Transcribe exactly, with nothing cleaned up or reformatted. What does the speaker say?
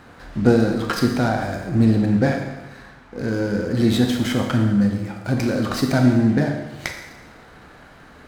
باقتطاع من المنبع اللي جات في الفروقان الماليه. هذا الاقتطاع من المنبع